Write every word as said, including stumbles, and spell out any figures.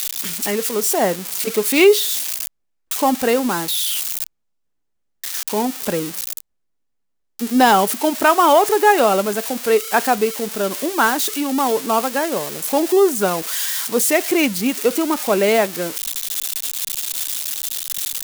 Aí ele falou, sério, o que, que eu fiz? Comprei o macho. Comprei. Não, fui comprar uma outra gaiola, mas eu comprei, acabei comprando um macho e uma nova gaiola. Conclusão, você acredita, eu tenho uma colega